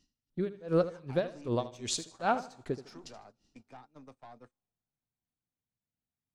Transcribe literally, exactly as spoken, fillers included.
You would invest a lot of your six thousand because the true God, begotten of the Father,